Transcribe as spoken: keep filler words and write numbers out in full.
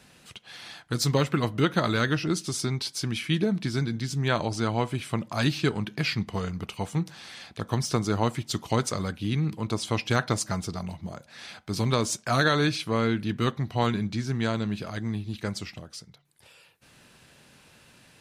Wer zum Beispiel auf Birke allergisch ist, das sind ziemlich viele, die sind in diesem Jahr auch sehr häufig von Eiche- und Eschenpollen betroffen. Da kommt es dann sehr häufig zu Kreuzallergien und das verstärkt das Ganze dann nochmal. Besonders ärgerlich, weil die Birkenpollen in diesem Jahr nämlich eigentlich nicht ganz so stark sind.